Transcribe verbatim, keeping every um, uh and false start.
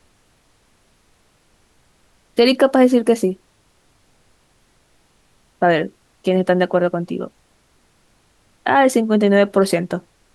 Sería capaz de decir que sí. A ver, ¿quiénes están de acuerdo contigo? Ah, el cincuenta y nueve por ciento.